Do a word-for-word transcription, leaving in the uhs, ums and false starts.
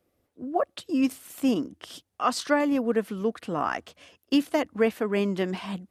What do you think Australia would have looked like if that referendum had